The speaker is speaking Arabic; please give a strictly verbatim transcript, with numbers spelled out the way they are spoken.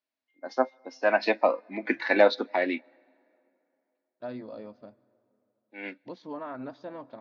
للأسف، بس أنا شايفها ممكن تخلّيها أسلوب حياة ليك. أيوه، أيوه فاهم. إمم. بُص، هو أنا عن نفسي أنا كان